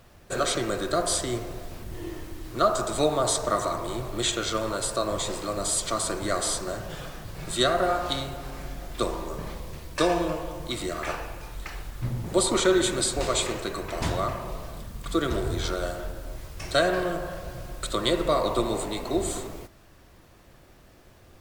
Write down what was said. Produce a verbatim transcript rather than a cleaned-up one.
W naszej medytacji nad dwoma sprawami, myślę, że one staną się dla nas z czasem jasne, wiara i dom. Dom i wiara. Bo słyszeliśmy słowa świętego Pawła, który mówi, że ten, kto nie dba o domowników,